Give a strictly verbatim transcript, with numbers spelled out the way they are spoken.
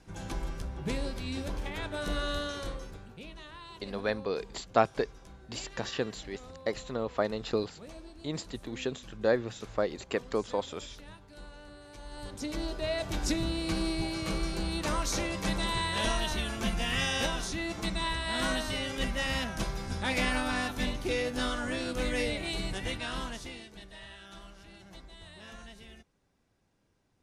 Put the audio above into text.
In November, it started discussions with external financial institutions to diversify its capital sources.